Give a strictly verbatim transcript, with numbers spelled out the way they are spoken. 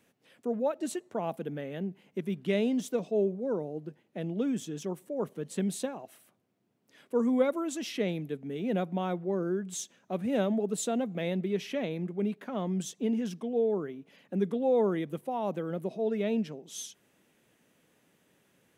For what does it profit a man if he gains the whole world and loses or forfeits himself? For whoever is ashamed of me and of my words, of him will the Son of Man be ashamed when he comes in his glory and the glory of the Father and of the holy angels.